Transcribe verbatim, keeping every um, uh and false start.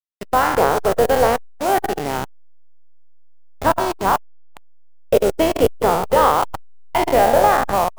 find out whether the lamp's working now. Touch it up. It's thinking it's on dark, and turn the lamp on.